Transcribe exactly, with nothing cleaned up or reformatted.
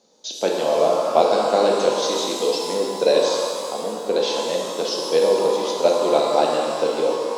espanyola va tancar l'exercici dos mil tres amb un creixement que supera el registrat durant l'any anterior.